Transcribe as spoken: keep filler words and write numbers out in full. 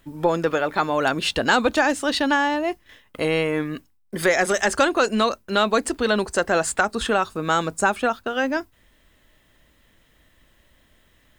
בואו נדבר על כמה העולם השתנה ב-תשע עשרה שנה האלה. ואז, אז קודם כל, נועה, בואי תספרי לנו קצת על הסטטוס שלך ומה המצב שלך כרגע.